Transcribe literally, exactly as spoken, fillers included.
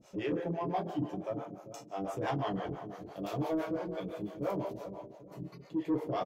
ele é como uma maquita, tá? A serra mágica. Ela não vai dar tanto. Então, o que, que eu faço?